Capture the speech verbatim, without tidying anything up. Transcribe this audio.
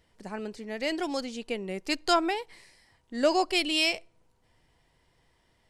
प्रधानमंत्री नरेंद्र मोदी जी के नेतृत्व में लोगों के लिए